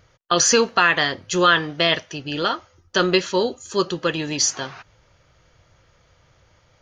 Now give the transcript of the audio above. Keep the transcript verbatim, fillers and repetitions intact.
El seu pare Joan Bert i Vila també fou fotoperiodista.